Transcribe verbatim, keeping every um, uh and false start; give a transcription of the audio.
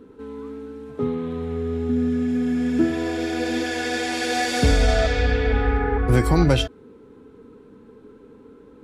Willkommen bei